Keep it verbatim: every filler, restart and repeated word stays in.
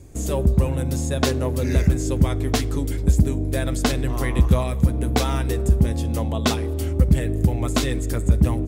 So rolling the seven or eleven so I can recoup this loot that I'm spending. Pray to God for divine intervention on my life. Repent for my sins cause I don't